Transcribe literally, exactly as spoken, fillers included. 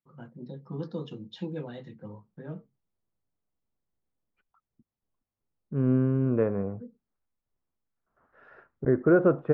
것 같은데 그것도 좀 챙겨봐야 될 것 같고요. 음 네네. 네 그래서 제